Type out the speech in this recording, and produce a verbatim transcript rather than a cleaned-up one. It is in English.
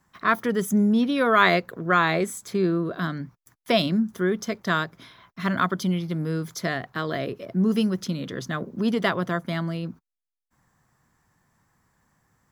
after this meteoric rise to um, fame through TikTok, had an opportunity to move to L A, moving with teenagers. Now, we did that with our family